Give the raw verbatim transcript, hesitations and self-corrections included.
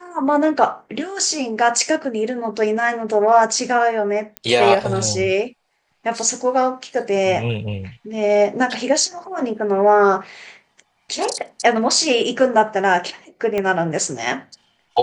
あ、まあなんか、両親が近くにいるのといないのとは違うよねっていういや、うん。話。やっぱそこが大きくうんて、うん。で、なんか東の方に行くのは、キャあの、もし行くんだったら、キャンクになるんですね。